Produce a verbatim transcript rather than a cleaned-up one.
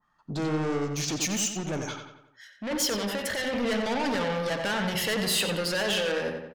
de, du fœtus ou de la mère. Même si on en fait très régulièrement, il n'y a, a pas un effet de surdosage euh,